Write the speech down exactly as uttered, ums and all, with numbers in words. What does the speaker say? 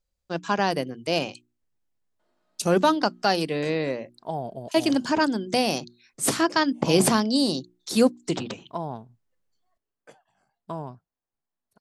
팔아야 되는데 절반 가까이를 어, 어, 팔기는 어. 팔았는데 사간 대상이 기업들이래. 어. 어.